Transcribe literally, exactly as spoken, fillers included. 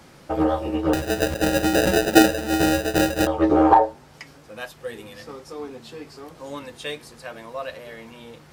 So that's breathing in it. So it's all in the cheeks, huh? All in the cheeks. It's having a lot of air in here.